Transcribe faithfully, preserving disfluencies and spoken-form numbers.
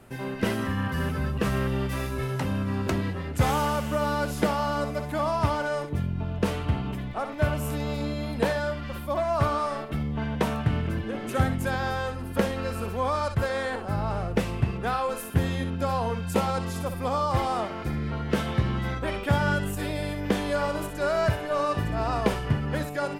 He's got